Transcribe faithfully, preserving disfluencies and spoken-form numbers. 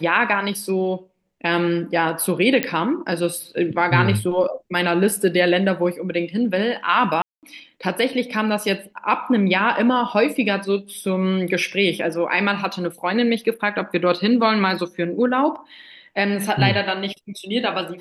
Jahr gar nicht so ähm, ja, zur Rede kam. Also es war gar nicht so auf meiner Liste der Länder, wo ich unbedingt hin will. Aber tatsächlich kam das jetzt ab einem Jahr immer häufiger so zum Gespräch. Also einmal hatte eine Freundin mich gefragt, ob wir dorthin wollen, mal so für einen Urlaub. Ähm, es hat leider dann nicht funktioniert, aber sie